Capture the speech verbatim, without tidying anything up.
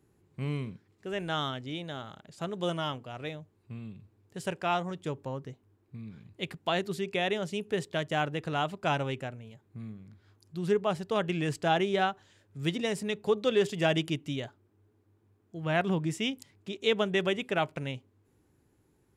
ਹੂੰ ਕਹਿੰਦੇ ਨਾ ਜੀ ਨਾ ਸਾਨੂੰ ਬਦਨਾਮ ਕਰ ਰਹੇ ਹੋ ਅਤੇ ਸਰਕਾਰ ਹੁਣ ਚੁੱਪ ਆ ਉਹ 'ਤੇ। ਇੱਕ ਪਾਸੇ ਤੁਸੀਂ ਕਹਿ ਰਹੇ ਹੋ ਅਸੀਂ ਭ੍ਰਿਸ਼ਟਾਚਾਰ ਦੇ ਖਿਲਾਫ ਕਾਰਵਾਈ ਕਰਨੀ ਆ, ਦੂਸਰੇ ਪਾਸੇ ਤੁਹਾਡੀ ਲਿਸਟ ਆ ਰਹੀ ਆ, ਵਿਜੀਲੈਂਸ ਨੇ ਖੁਦ ਉਹ ਲਿਸਟ ਜਾਰੀ ਕੀਤੀ ਆ, ਉਹ ਵਾਇਰਲ ਹੋ ਗਈ ਸੀ ਕਿ ਇਹ ਬੰਦੇ ਬਾਈ ਜੀ ਕਰਪਟ ਨੇ।